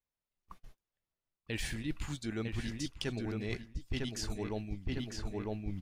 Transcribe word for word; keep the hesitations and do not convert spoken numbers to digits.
Elle fut l'épouse de l'homme politique camerounais Félix Roland Moumi.